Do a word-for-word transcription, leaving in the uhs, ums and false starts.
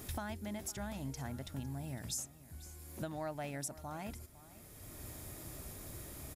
five minutes drying time between layers. The more layers applied,